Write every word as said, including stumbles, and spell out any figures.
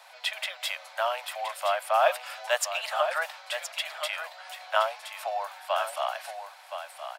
two two two, nine four five five. That's eight hundred, that's two two two, nine four five five.